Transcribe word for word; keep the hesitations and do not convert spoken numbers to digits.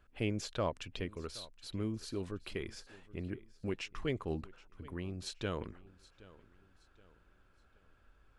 Haynes stopped to take out a smooth silver case in which twinkled a green stone.